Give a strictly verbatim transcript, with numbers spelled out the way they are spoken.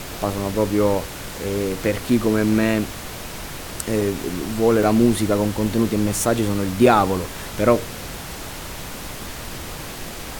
ma sono proprio eh, per chi come me eh, vuole la musica con contenuti e messaggi, sono il diavolo, però